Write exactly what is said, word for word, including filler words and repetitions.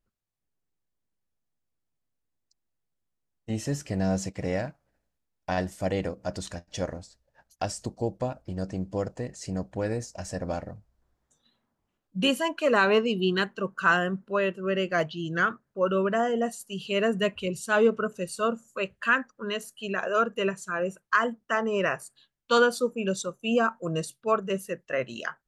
Dices que nada se crea, alfarero a tus cachorros. Haz tu copa y no te importe si no puedes hacer barro. Dicen que el ave divina trocada en puerto gallina, por obra de las tijeras de aquel sabio profesor, fue Kant un esquilador de las aves altaneras, toda su filosofía un sport de cetrería.